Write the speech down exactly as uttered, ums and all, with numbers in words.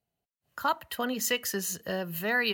COP twenty-six is a very